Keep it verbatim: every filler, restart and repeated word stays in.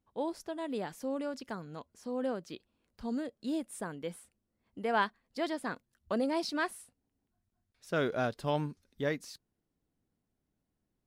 オーストラリア総領事館の総領事トム・イエーツさんです。ではジョジョさんお願いします。So、uh, Tom Yates